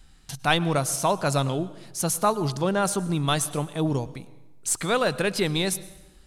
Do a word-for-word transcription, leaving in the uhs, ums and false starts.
Teimuras Salkazanov sa stal už dvojnásobným majstrom Európy. Skvelé tretie miest